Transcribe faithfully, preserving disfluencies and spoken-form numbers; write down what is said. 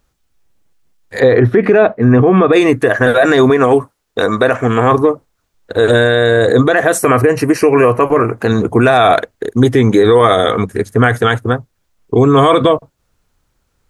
آه، الفكره ان هم باين الت- احنا بقالنا يومين اهو، يعني امبارح والنهارده. آه، امبارح اصلا ما كانش فيه شغل يعتبر، كان كلها ميتنج اللي هو اجتماع اجتماع اجتماع. والنهارده